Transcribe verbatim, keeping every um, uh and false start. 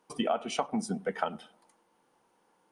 Die Artischocken sind bekannt.